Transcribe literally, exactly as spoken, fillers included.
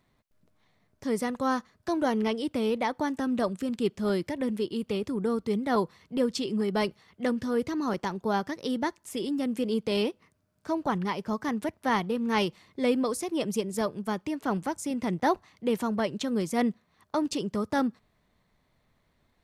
Thời gian qua, Công đoàn ngành y tế đã quan tâm động viên kịp thời các đơn vị y tế thủ đô tuyến đầu điều trị người bệnh, đồng thời thăm hỏi tặng quà các y bác sĩ, nhân viên y tế. Không quản ngại khó khăn vất vả đêm ngày, lấy mẫu xét nghiệm diện rộng và tiêm phòng vaccine thần tốc để phòng bệnh cho người dân. Ông Trịnh Tố Tâm,